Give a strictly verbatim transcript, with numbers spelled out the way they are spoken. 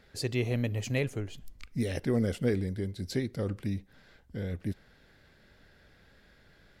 Så det her med nationalfølelsen? Ja, det var national identitet, der ville blive... Øh, blive